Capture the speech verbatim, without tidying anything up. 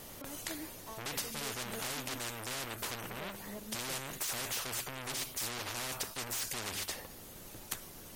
nicht von den eigenen Werbekunden gehen Zeitschriften nicht so hart ins Gericht.